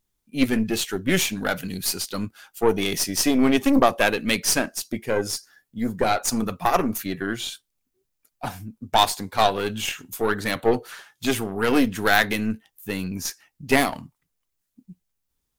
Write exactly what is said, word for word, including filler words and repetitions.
even distribution revenue system for the A C C. And when you think about that, it makes sense because you've got some of the bottom feeders, Boston College, for example, just really dragging things down.